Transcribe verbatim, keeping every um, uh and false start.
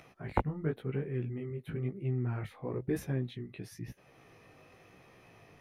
اکنون به طور علمی میتونیم این مرزها رو بسنجیم که سیستم